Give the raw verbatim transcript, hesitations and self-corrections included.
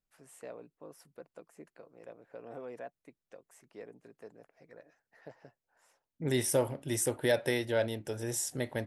Pues se ha vuelto súper tóxico. Mira, mejor me voy a ir a TikTok si quiero entretenerme. gra- Listo, listo, cuídate, Giovanni. Entonces me cuentas.